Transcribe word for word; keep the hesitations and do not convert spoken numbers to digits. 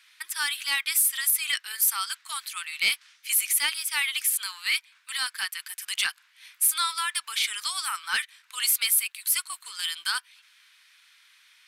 tarihlerde sırasıyla ön sağlık kontrolüyle fiziksel yeterlilik sınavı ve mülakata katılacak. Sınavlarda başarılı olanlar polis meslek yüksekokullarında